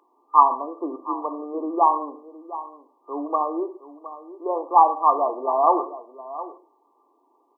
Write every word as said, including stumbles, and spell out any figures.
อ่านหนังสือพิมพ์วันนี้หรือยังรู้ไหมเรื่องการข่าวใหญ่แล้ว